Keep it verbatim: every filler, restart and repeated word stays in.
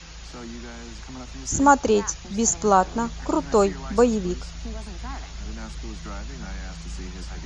Смотреть бесплатно крутой боевик.